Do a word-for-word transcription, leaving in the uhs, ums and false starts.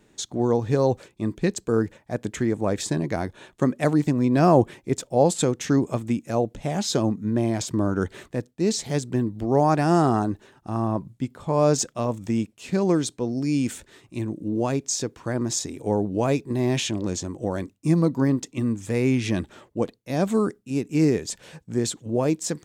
Squirrel Hill in Pittsburgh at the Tree of Life Synagogue. From everything we know, it's also true of the El Paso mass murder, that this has been brought on uh, because of the killer's belief in white supremacy or white nationalism or an immigrant invasion. Whatever it is, this white supremacy